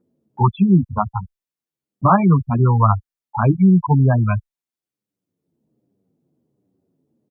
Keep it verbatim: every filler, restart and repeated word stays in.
ご注意ください。前の車両は大変混み合います。